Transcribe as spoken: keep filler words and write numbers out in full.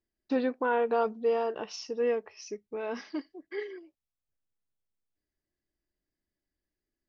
Çocuklar Gabriel aşırı yakışıklı.